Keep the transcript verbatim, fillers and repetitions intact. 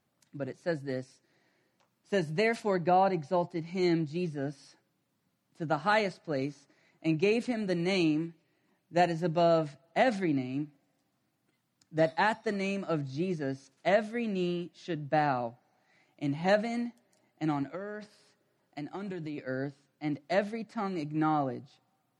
But it says this, it says, therefore God exalted him, Jesus, to the highest place and gave him the name that is above every name, that at the name of Jesus every knee should bow in heaven and on earth and under the earth, and every tongue acknowledge